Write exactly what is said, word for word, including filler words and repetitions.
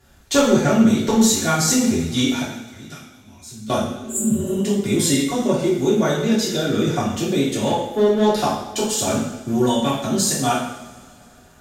將會響美東時間星期二係抵達華盛頓。空中表示，該個協會為呢一次嘅旅行準備咗窩窩頭、竹筍、胡蘿蔔等食物。